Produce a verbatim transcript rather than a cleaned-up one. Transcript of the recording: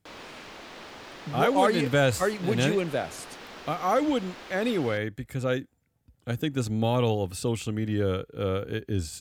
I would invest. Are you, would in you any, invest? I, I wouldn't anyway, because I, I think this model of social media uh, is